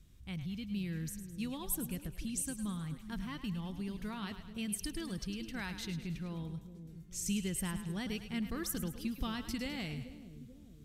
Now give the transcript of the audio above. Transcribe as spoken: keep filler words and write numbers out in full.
and heated mirrors. You also get the peace of mind of having all-wheel drive and stability and traction control. See this athletic and versatile Q five today.